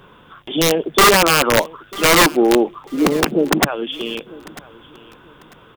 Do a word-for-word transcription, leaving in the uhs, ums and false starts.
အရင်အစိုးရကတော့ကျွန်တော်တို့ကိုဒီလိုဖွဲ့စည်းထားလို့ရှိရင်